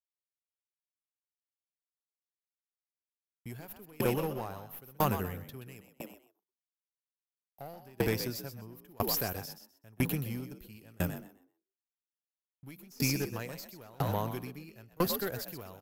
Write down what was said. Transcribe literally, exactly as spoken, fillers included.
You have to wait a little while for the monitoring to enable. All databases have moved to up status, and we can view the P M M. We can see that MySQL, MongoDB, and PostgreSQL